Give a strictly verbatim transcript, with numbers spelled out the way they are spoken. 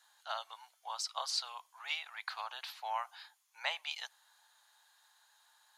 album was also re-recorded for "Maybe It's